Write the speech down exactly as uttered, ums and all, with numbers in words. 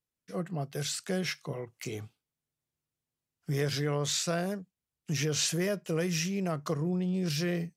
od mateřské školky. Věřilo se, že svět leží na krunýři